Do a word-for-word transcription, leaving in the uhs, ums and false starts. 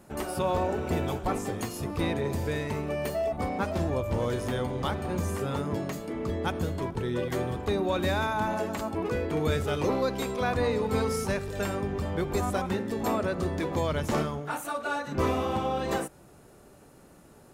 Sol que não passa em se querer bem, a tua voz é uma canção. Há tanto brilho no teu olhar. Tu és a lua que clareia o meu sertão. Meu pensamento mora no teu coração. A saudade dói.